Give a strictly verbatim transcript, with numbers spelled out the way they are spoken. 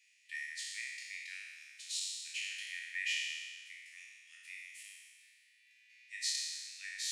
Dance waiting to be downloaded to solve the tricky animation of working from a one D O phone. Install the latest